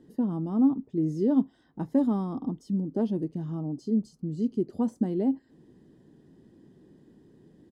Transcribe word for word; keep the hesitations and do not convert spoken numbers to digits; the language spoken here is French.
faire un malin plaisir à faire un, un petit montage avec un ralenti, une petite musique et trois smileys